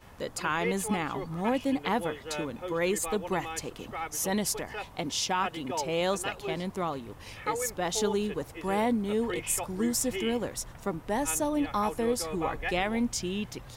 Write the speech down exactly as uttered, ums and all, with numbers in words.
The time is now, more than ever, to embrace the breathtaking, sinister, and shocking tales that can enthrall you, especially with brand new exclusive thrillers from best-selling authors who are guaranteed to